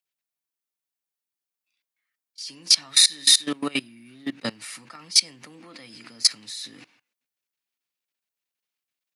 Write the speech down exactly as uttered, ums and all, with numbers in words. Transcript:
行桥市是位于日本福冈县东部的一个城市。